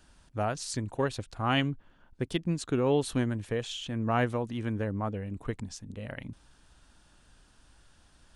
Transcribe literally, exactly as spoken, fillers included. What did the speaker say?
Thus, in course of time, the kittens could all swim and fish and rivaled even their mother in quickness and daring.